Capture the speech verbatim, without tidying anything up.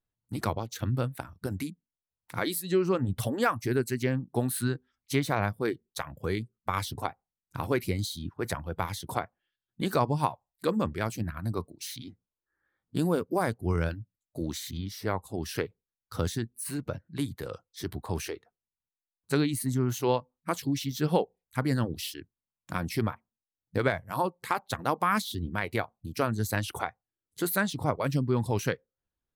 你搞不好成本反而更低啊。意思就是说，你同样觉得这间公司接下来会涨回八十块啊，会填息会涨回八十块，你搞不好根本不要去拿那个股息，因为外国人股息是要扣税，可是资本利得是不扣税的。这个意思就是说，它除息之后它变成五十啊，你去买，对不对？然后它涨到八十你卖掉，你赚了这三十块，这三十块完全不用扣税。